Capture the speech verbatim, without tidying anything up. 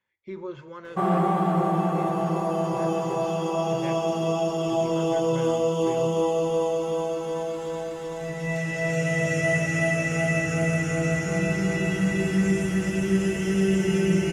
He was one of